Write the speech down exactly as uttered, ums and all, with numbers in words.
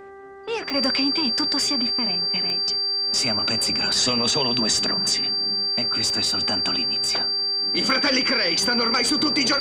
Io credo che in te tutto sia differente, Reg. Siamo pezzi grossi. Sono solo due stronzi. E questo è soltanto l'inizio. I fratelli Cray stanno ormai su tutti i giornali.